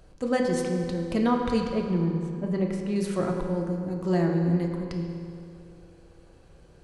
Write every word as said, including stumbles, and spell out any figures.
The legislator cannot plead ignorance as an excuse for upholding a glaring iniquity.